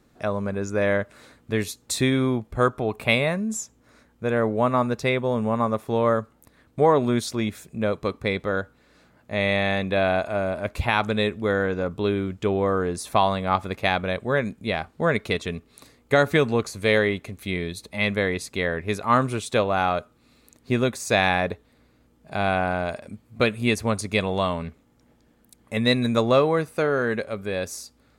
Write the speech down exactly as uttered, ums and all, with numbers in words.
element is there. There's two purple cans that are one on the table and one on the floor. More loose leaf notebook paper. And uh, a, a cabinet where the blue door is falling off of the cabinet. We're in, yeah, we're in a kitchen. Garfield looks very confused and very scared. His arms are still out. He looks sad, uh, but he is once again alone. And then in the lower third of this,